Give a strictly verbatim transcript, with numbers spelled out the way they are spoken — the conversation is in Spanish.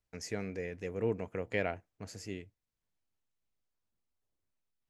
canción de, de Bruno, creo que era. No sé si.